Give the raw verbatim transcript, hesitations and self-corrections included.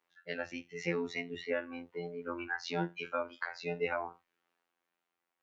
El aceite se usa industrialmente en iluminación y fabricación de jabón.